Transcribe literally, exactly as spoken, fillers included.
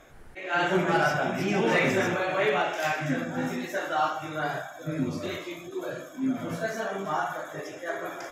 वही बात है, जैसे सर दांत गिर रहा है उसके चिंटू है, उसका सर हम बात करते हैं कि क्या